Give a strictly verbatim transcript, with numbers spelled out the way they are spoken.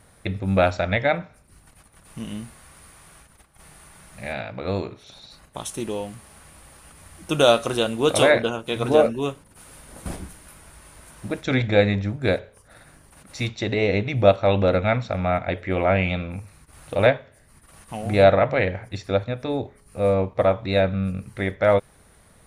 Bikin pembahasannya kan? Mm-mm. Ya, bagus. Pasti dong. Itu udah kerjaan gue, Cok. Udah kayak kerjaan gue. Gue curiganya juga si C D A ini bakal barengan sama I P O lain. Soalnya oh. biar apa ya, istilahnya tuh uh, perhatian retail